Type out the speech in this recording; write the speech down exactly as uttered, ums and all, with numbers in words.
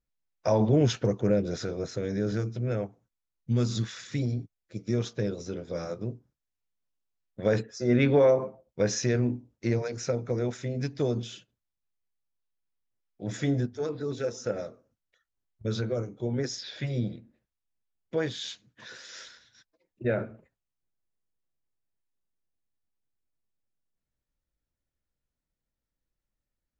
Alguns procuramos essa relação em Deus e outros não. Mas o fim que Deus tem reservado vai ser igual. Vai ser Ele é que sabe qual é o fim de todos. O fim de todos Ele já sabe. Mas agora, como esse fim, pois, yeah,